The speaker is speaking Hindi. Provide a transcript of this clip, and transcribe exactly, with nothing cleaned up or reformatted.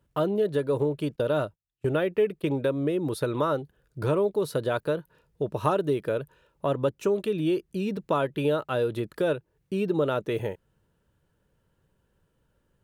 अन्य जगहों की तरह, यूनाइटेड किंगडम में मुसलमान घरों को सजाकर, उपहार देकर और बच्चों के लिए ईद पार्टियाँ आयोजित कर ईद मनाते हैं।